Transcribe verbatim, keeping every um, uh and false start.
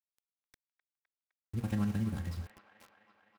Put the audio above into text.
Ini pakai wanita ini berada sih.